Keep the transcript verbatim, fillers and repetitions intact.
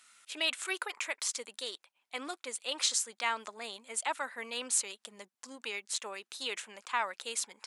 She made frequent trips to the gate and looked as anxiously down the lane as ever her namesake in the Bluebeard story peered from the tower casement.